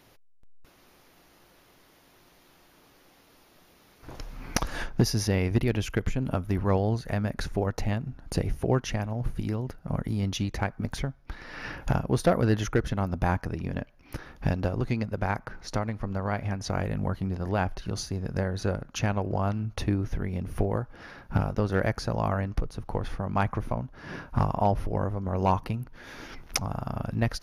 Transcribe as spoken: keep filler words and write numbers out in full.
This is a video description of the Rolls M X four ten. It's a four channel field or E N G type mixer. Uh, we'll start with a description on the back of the unit. And uh, looking at the back, starting from the right hand side and working to the left, you'll see that there's a channel one, two, three, and four. Uh, those are X L R inputs, of course, for a microphone. Uh, all four of them are locking. Uh, next